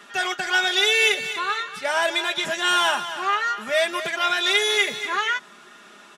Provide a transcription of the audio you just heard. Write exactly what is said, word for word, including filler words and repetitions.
तेनू टकरावेली चार महीना की सजा वेनू टकरावेली